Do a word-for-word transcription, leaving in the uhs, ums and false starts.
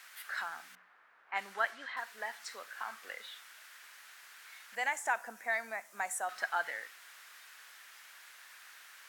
come and what you have left to accomplish, then I stopped comparing my, myself to others.